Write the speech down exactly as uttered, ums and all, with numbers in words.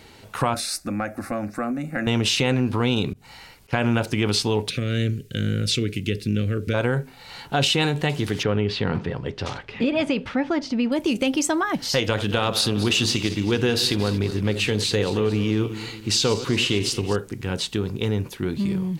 across the microphone from me. Her name is Shannon Bream. Kind enough to give us a little time uh, so we could get to know her better. Uh, Shannon, thank you for joining us here on Family Talk. It is a privilege to be with you. Thank you so much. Hey, Doctor Dobson wishes he could be with us. He wanted me to make sure and say hello to you. He so appreciates the work that God's doing in and through you. Mm.